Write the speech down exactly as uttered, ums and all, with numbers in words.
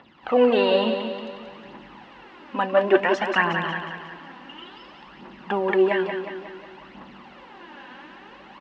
พรุ่งนี้มันวันหยุดราชการรู้หรือยัง